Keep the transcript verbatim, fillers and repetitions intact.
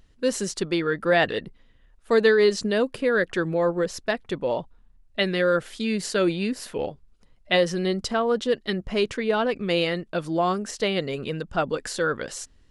This is to be regretted, for there is no character more respectable, and there are few so useful, as an intelligent and patriotic man of long standing in the public service.